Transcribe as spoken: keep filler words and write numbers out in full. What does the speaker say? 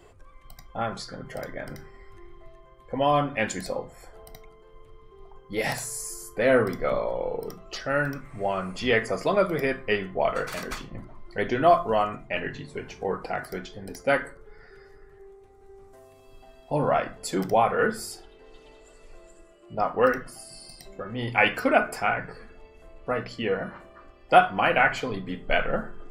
I'm just gonna try again. Come on, entry solve. Yes, there we go. Turn one G X as long as we hit a water energy. I do not run energy switch or attack switch in this deck. Alright, two waters. That works for me. I could attack right here. That might actually be better.